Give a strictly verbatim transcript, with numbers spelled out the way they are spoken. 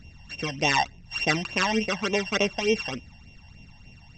so that sometimes the little horses